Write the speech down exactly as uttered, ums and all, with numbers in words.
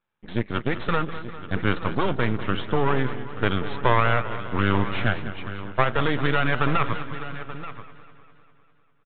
Executive excellence and personal well-being through stories that inspire real change. I believe we don't have enough of it.